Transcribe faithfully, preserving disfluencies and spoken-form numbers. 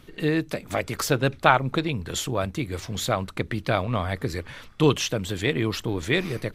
tem, vai ter que se adaptar um bocadinho da sua antiga função de capitão, não é? Quer dizer, todos estamos a ver, eu estou a ver, e até